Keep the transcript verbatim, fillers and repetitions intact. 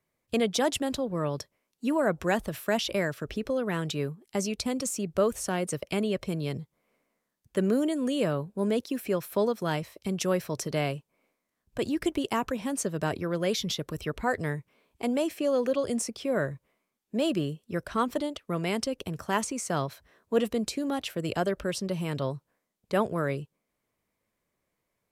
In a judgmental world, you are a breath of fresh air for people around you, as you tend to see both sides of any opinion. The moon in Leo will make you feel full of life and joyful today. But you could be apprehensive about your relationship with your partner and may feel a little insecure. Maybe your confident, romantic, and classy self would have been too much for the other person to handle. Don't worry.